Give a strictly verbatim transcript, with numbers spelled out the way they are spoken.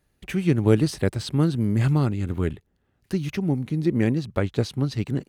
چھ ینہٕ وٲلس ریتس منٛز مہمان ینہٕ وٲلۍ، تہٕ یہ چھ ممکن ز میٲنس بجٹس منٛز ہیٚکہ نہٕ